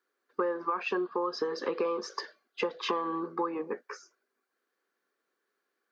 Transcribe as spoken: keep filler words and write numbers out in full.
with Russian forces against Chechen Boyeviks.